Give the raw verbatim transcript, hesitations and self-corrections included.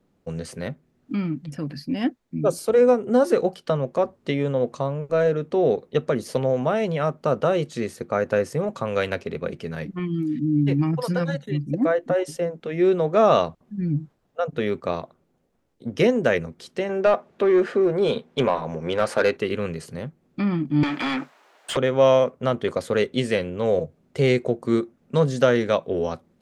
んですね。うん、そうですね。うまあん。それがなぜ起きたのかっていうのを考えると、やっぱりその前にあった第一次世界大戦を考えなければいけない。うん、うん、で、まあ、このつながっ第一次世てますね。界大戦というのが、うん。なんというか、現代の起点だというふうに今はもう見なされているんですね。うん、うん、それは、なんというか、それ以前の帝国の時代が終わっ